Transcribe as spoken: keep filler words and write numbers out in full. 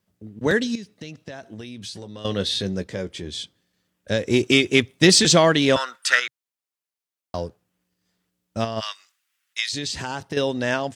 Where do you think that leaves Lemonis and the coaches? Uh, if, if this is already on tape, um, is this Highfield now